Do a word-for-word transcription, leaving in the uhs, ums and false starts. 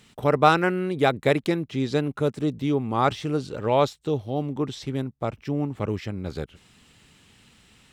کھۄربانن یا گَرِ کیٚن چیٖزن خٲطرٕ دِیِو مارشلز، راس تہٕ ہوم گُڈز ہِوین پرچوٗن فروشن نظر۔